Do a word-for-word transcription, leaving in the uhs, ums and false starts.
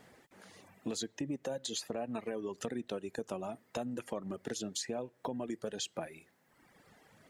Les activitats es faran arreu del territori català tant de forma presencial com a l'hiperespai.